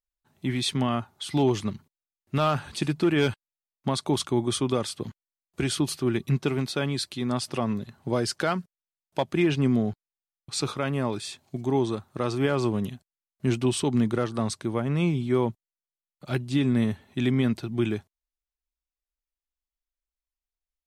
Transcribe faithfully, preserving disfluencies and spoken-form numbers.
и весьма сложным. На территории Московского государства присутствовали интервенционистские иностранные войска. По-прежнему сохранялась угроза развязывания междоусобной гражданской войны. Ее отдельные элементы были